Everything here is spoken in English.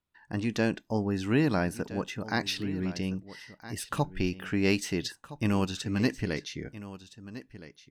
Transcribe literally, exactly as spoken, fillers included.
And you don't always realize that what you're actually reading is copy created in order to manipulate you.